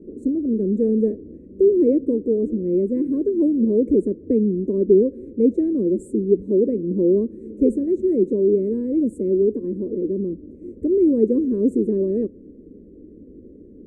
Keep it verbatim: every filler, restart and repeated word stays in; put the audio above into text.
使乜咁緊張啫？都係一個過程嚟嘅啫。考得好唔好，其實並唔代表你將來嘅事業好定唔好咯。其實咧出嚟做嘢啦，呢個社會大學嚟㗎嘛。咁你為咗考試就係為咗入